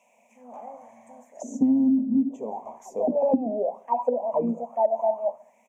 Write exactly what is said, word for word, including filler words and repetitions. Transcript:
Sam Mitchell. So,